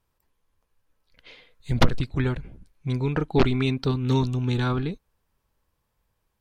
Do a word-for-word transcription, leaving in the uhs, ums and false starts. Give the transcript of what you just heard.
En particular, ningún recubrimiento no numerable